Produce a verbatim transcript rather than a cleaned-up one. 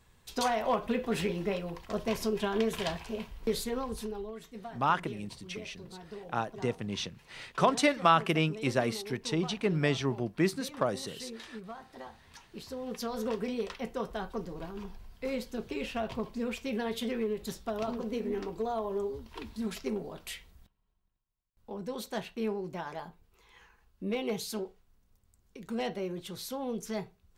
Marketing institutions. Uh, definition. Content marketing is a strategic and measurable business process. Isto kiša ako pljušti, znači inače spavako dignemo glavu, pljušti u oči. Od ustaških udara. Mene su, gledajući u sunce,